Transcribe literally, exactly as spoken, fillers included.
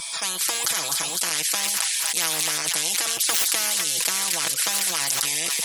幸風頭好大風，油麻地甘肅街而家橫風橫雨。